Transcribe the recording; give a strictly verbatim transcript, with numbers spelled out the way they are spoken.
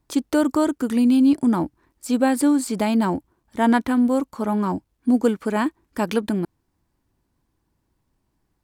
चित्तौड़गढ़ गोग्लैनायनि उनाव जिबाजौ जिदाइनआव राणथाम्भौर खरंआव मुगलफोरा गाग्लोबदोंमोन।